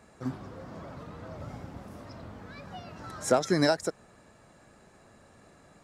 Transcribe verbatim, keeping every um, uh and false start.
השיער שלי נראה קצת